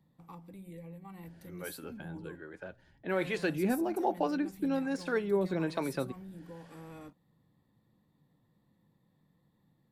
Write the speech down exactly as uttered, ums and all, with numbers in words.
aprire le manette. Most of the fans would agree with that. Anyway, Q-So, do you have like a more positive spin on this, or are you also going to tell me something?